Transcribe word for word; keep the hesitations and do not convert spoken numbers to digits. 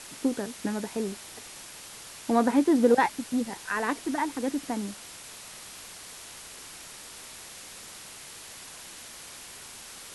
توتال انا ما بحلش وما بحسش بالوقت فيها، على عكس بقى الحاجات التانية.